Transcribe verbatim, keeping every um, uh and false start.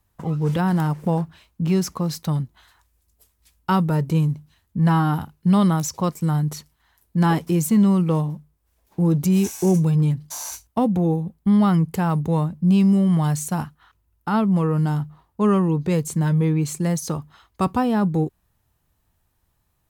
obodo a na-akpọ Gilscoston, Aberdeen na nọ na Scotland na ezinụlọ ụdị ogbenye. Ọ bụ nwa nke abụọ n'ime ụmụ asaa a mụrụ na ụlọ Robert na Mary Slessor. Papa ya bụ